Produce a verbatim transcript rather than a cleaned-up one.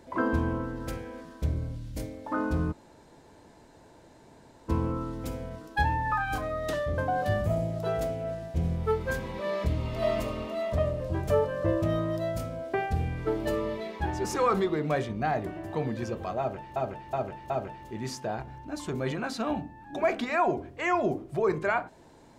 Se o seu amigo é imaginário, como diz a palavra, abra, abra, abra, ele está na sua imaginação. Como é que eu, eu vou entrar